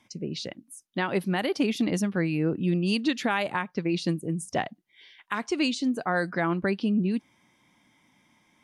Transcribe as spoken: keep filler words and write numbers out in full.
activations. Now, if meditation isn't for you, you need to try activations instead. Activations are groundbreaking new